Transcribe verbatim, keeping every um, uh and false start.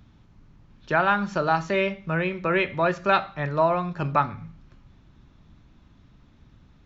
Jalan Selaseh, Marine Parade Boys Club and Lorong Kembang